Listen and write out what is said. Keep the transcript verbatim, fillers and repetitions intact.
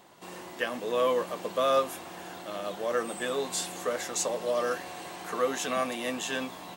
down below or up above, uh, water in the bilge, fresh or salt water, corrosion on the engine,